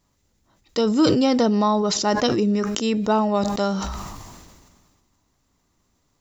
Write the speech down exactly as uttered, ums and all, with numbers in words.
The road near the mall was flooded with milky brown water